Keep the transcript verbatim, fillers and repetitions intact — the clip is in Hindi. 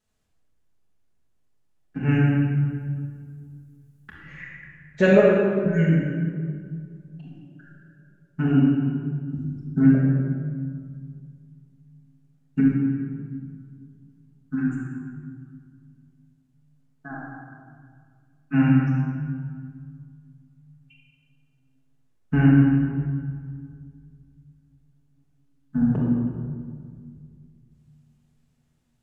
हम्म। चलो। हम्म। हम्म। हम्म। हम्म। हम्म। हाँ। हम्म। हम्म। हम्म।